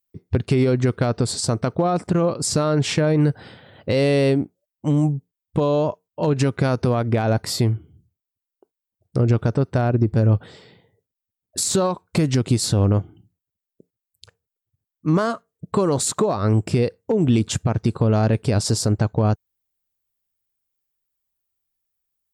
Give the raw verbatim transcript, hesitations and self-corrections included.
perché io ho giocato sessantaquattro, Sunshine e un po' ho giocato a Galaxy. Ho giocato tardi, però so che giochi sono. Ma conosco anche un glitch particolare che ha sessantaquattro.